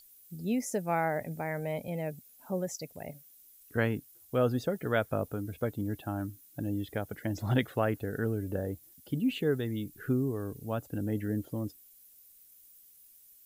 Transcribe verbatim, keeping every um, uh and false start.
use of our environment in a holistic way. Great. Well, as we start to wrap up and respecting your time, I know you just got off a transatlantic flight earlier today. Can you share maybe who or what's been a major influence